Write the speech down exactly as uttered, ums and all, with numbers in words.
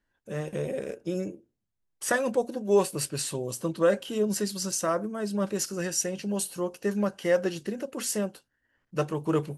é, em, sai um pouco do gosto das pessoas. Tanto é que, eu não sei se você sabe, mas uma pesquisa recente mostrou que teve uma queda de trinta por cento da procura por